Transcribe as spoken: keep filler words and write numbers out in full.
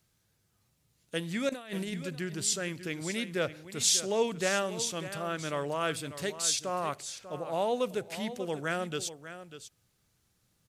And you and I need to do the same thing. We need to, to slow down sometime in our lives and take stock of all of the people around us